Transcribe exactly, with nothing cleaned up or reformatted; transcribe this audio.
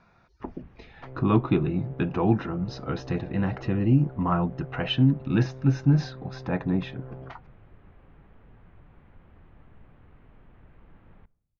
Colloquially, the doldrums are a state of inactivity, mild depression, listlessness, or stagnation.